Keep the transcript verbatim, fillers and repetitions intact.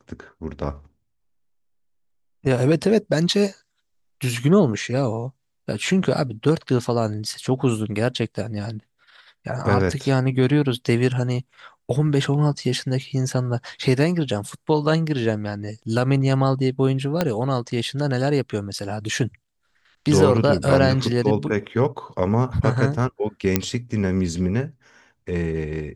burada. Ya evet evet bence düzgün olmuş ya o. Ya çünkü abi dört yıl falan lise çok uzun gerçekten yani. Yani artık Evet. yani görüyoruz devir hani on beş on altı yaşındaki insanlar şeyden gireceğim futboldan gireceğim yani. Lamine Yamal diye bir oyuncu var ya on altı yaşında neler yapıyor mesela düşün. Biz orada Doğrudur. Bende öğrencileri futbol bu pek yok ama hakikaten o gençlik dinamizmini